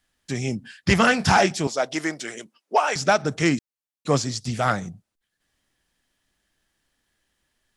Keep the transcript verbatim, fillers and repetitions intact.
to him. Divine titles are given to him. Why is that the case? Because he's divine.